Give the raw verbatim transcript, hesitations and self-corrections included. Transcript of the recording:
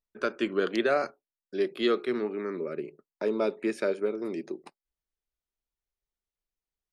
Aldeetatik begira lekioke mugimenduari, hainbat pieza ezberdin ditu.